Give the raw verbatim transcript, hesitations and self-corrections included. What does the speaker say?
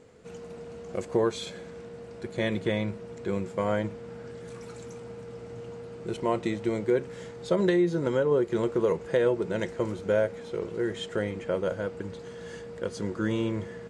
Of course, the candy cane doing fine. This Monty is doing good. Some days in the middle it can look a little pale, but then it comes back, so very strange how that happens. Got some green